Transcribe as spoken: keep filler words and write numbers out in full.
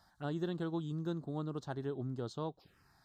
이들은 결국 인근 공원으로 자리를 옮겨서